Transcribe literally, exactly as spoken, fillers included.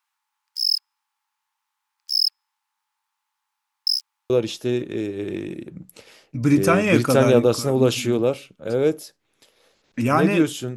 işte e, e, Britanya'ya kadar Britanya adasına yukarı. ulaşıyorlar. Evet. Ne Yani diyorsun?